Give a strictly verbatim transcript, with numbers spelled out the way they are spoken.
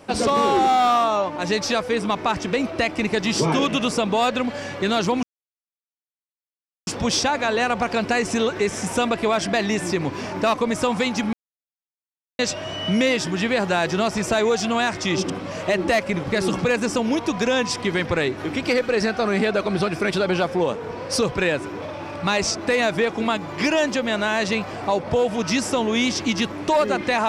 É só... A gente já fez uma parte bem técnica de estudo do sambódromo e nós vamos puxar a galera para cantar esse, esse samba que eu acho belíssimo. Então a comissão vem de mesmo, de verdade. Nosso ensaio hoje não é artístico, é técnico, porque as surpresas são muito grandes que vem por aí. E o que, que representa no enredo da comissão de frente da Beija-Flor? Surpresa. Mas tem a ver com uma grande homenagem ao povo de São Luís e de toda a terra